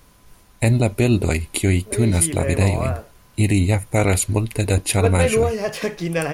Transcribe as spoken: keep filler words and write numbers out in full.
En la bildoj, kiuj tunas la videojn, ili ja faras multe da ĉarmaĵoj.